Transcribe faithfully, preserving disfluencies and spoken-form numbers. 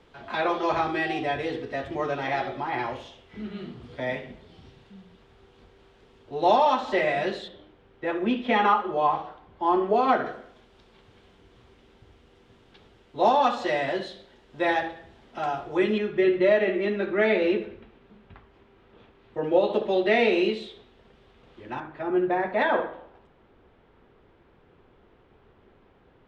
I don't know how many that is, but that's more than I have at my house. Okay? Law says that we cannot walk on water. Law says that uh, when you've been dead and in the grave for multiple days, you're not coming back out.